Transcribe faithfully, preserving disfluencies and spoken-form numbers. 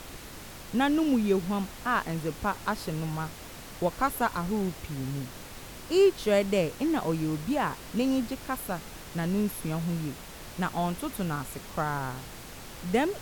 na no mu yehwam a enzepa ahye no ma wakasa ahoro pii mu e kyerɛ dɛ ina ɔyɛ obi a n'enyi gye kasa na no nsua ho ye na ɔntoto na ase koraa dem